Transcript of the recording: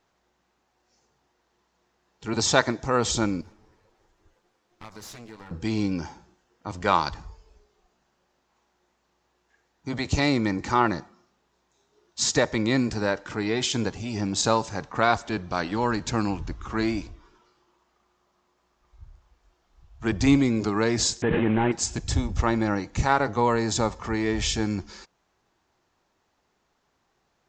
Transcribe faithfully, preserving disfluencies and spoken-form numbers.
through the second person of the singular being of God, who became incarnate, stepping into that creation that he himself had crafted by your eternal decree, redeeming the race that unites the two primary categories of creation,